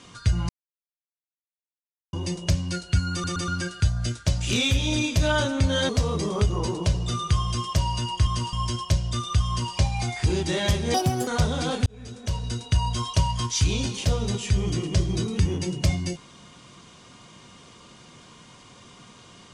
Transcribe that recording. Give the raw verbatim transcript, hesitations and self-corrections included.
비가 나도 그대는 나를 지켜주는